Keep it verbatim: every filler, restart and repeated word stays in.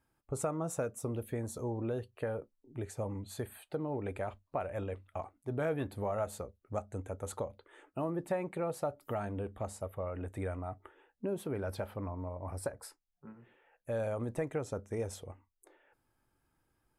På samma sätt som det finns olika liksom, syften med olika appar, eller ja, det behöver ju inte vara så vattentäta skott. Men om vi tänker oss att Grindr passar för lite grann, nu så vill jag träffa någon och, och ha sex. Mm. Eh, om vi tänker oss att det är så.